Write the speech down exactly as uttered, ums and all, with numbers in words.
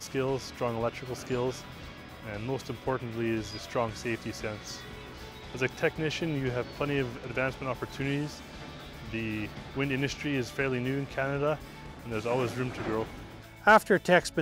skills, strong electrical skills, and most importantly is a strong safety sense. As a technician, you have plenty of advancement opportunities. The wind industry is fairly new in Canada, and there's always room to grow. After tech's been